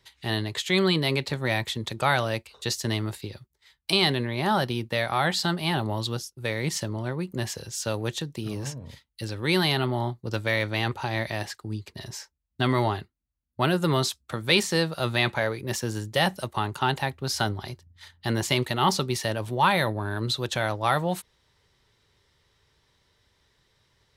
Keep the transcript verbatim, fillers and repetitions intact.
and an extremely negative reaction to garlic, just to name a few. And in reality, there are some animals with very similar weaknesses. So which of these oh. is a real animal with a very vampire-esque weakness? Number one, one of the most pervasive of vampire weaknesses is death upon contact with sunlight. And the same can also be said of wireworms, which are a larval